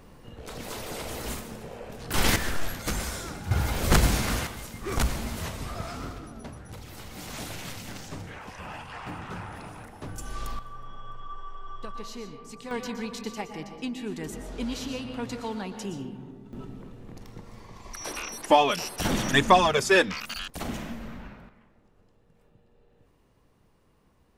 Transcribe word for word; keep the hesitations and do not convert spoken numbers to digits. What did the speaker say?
Doctor Shin, security breach detected. Intruders. Initiate Protocol nineteen. Fallen. They followed us in.